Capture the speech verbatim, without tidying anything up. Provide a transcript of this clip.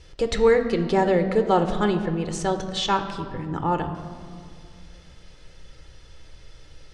Get to work and gather a good lot of honey for me to sell to the shopkeeper in the autumn.